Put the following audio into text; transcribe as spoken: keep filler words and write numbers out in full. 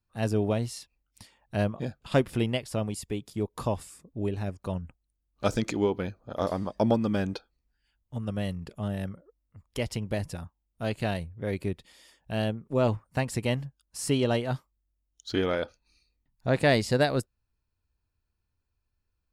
as always. Um, yeah. Hopefully next time we speak, your cough will have gone. I think it will be. I, I'm I'm on the mend. On the mend. I am getting better. Okay, very good. Um, well, thanks again. See you later. See you later. Okay, so that was